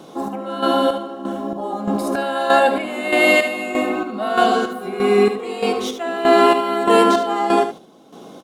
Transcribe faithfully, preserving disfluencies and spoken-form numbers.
und der Himmel für ihn stellt.